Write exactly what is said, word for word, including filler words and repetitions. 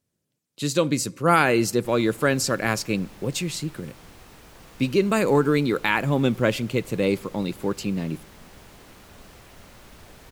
Just don't be surprised if all your friends start asking, what's your secret? Begin by ordering your at-home impression kit today for only fourteen ninety-five dollars.